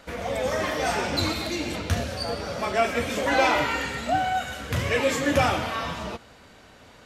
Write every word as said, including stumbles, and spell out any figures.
Come on, guys, get this rebound. Get this rebound.